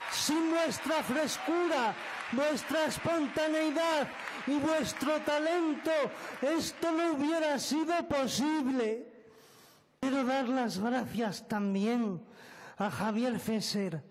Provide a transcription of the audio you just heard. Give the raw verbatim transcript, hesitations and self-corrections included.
Sin nuestra frescura, nuestra espontaneidad y vuestro talento, esto no hubiera sido posible. Quiero dar las gracias también a Javier Fesser,